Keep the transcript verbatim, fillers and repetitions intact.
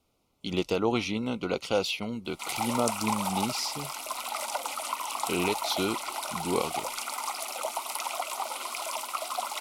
Il est à l'origine de la création de Klimabündnis Letzte Burg.